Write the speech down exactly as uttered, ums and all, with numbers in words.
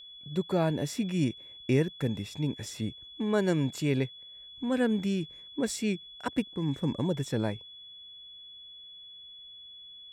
ꯗꯨꯀꯥꯟ ꯑꯁꯤꯒꯤ air conditioning ꯑꯁꯤ ꯃꯅꯝ ꯆꯦꯜꯂꯦ ꯃꯔꯝꯗꯤ ꯃꯁꯤ ꯑꯄꯤꯛꯄ ꯃꯐꯝ ꯑꯃꯗ ꯆꯂꯥꯏ꯫